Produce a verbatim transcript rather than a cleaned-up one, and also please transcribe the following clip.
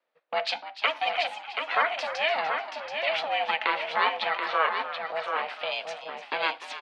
Which I think is hard to do. Usually, like, I find your car with my feet, and it's